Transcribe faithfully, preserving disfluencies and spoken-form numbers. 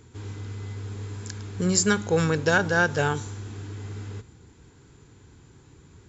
незнакомый да да да